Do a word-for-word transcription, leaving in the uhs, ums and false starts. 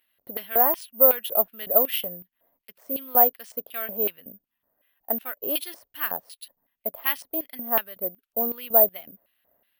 To the harassed birds of mid-ocean, it seemed like a secure haven, and for ages past it has been inhabited only by them.